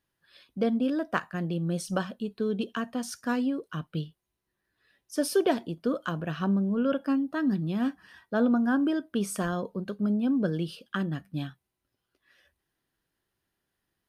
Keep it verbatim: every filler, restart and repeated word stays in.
dan diletakkan di mezbah itu di atas kayu api. Sesudah itu Abraham mengulurkan tangannya lalu mengambil pisau untuk menyembelih anaknya.